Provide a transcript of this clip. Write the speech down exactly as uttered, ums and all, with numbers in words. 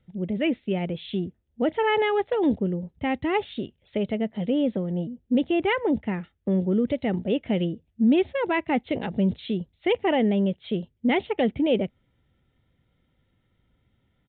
da zai siya da shi. Wata rana wata ungulu ta tashi sai ta ga kare zaune. Me ke damun ka? Ungulu ta tambayi kare. Me yasa baka cin abinci? Sai karen nan ya ce, na shagaltu ne da